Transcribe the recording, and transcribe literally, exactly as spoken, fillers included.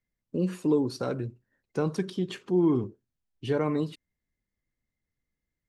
um flow, sabe? Tanto que, tipo, geralmente